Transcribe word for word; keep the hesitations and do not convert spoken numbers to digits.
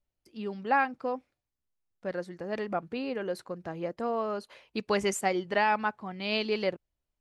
y un blanco, pues resulta ser el vampiro, los contagia a todos, y pues está el drama con él y el hermano